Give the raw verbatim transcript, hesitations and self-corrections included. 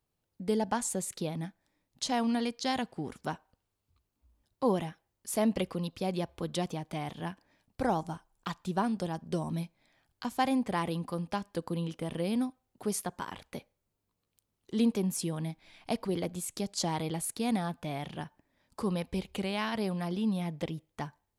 della bassa schiena c'è una leggera curva. Ora, sempre con i piedi appoggiati a terra, prova, attivando l'addome, a far entrare in contatto con il terreno questa parte. L'intenzione è quella di schiacciare la schiena a terra, come per creare una linea dritta